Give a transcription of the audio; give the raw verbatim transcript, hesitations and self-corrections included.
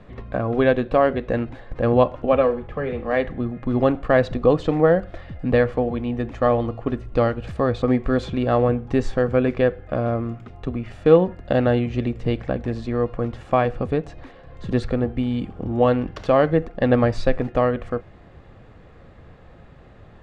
uh, without a target, then then what what are we trading, right? We we want price to go somewhere, and therefore we need to draw on liquidity target first. For me personally, I want this fair value gap um, to be filled, and I usually take like the zero point five of it. So there's gonna be one target, and then my second target for